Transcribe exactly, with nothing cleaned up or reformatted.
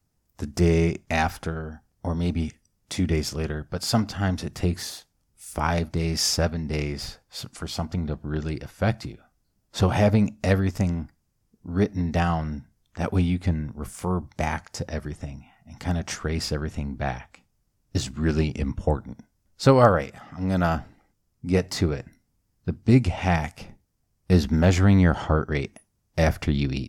the day after, or maybe two days later, but sometimes it takes five days, seven days for something to really affect you. So having everything written down, that way you can refer back to everything and kind of trace everything back, is really important. So, all right, I'm going to get to it. The big hack is measuring your heart rate after you eat.